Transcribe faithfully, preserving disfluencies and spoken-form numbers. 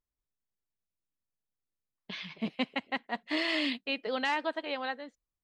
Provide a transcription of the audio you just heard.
Y te- una cosa que llamó la atención